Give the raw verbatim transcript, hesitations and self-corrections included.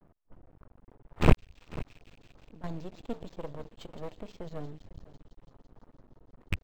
бандитский петербург четвертый сезон